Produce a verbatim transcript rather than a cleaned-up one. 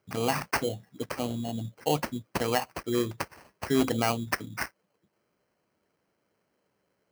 the latter became an important directory through the mountains.